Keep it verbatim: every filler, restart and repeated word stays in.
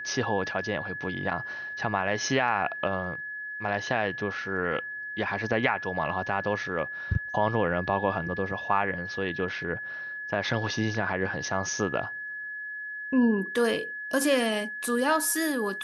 气候条件也会不一样。像马来西亚，呃，马来西亚就是也还是在亚洲嘛，然后大家都是黄种人，包括很多都是华人，所以就是在生活习性上还是很相似的。嗯，对，而且主要是我